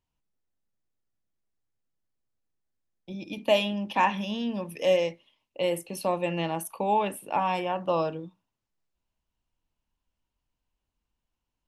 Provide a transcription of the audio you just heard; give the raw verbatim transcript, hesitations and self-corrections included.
E, e tem carrinho, é, é, esse pessoal vendendo as coisas. Ai, adoro.